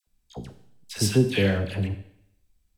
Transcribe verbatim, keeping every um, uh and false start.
to sit there and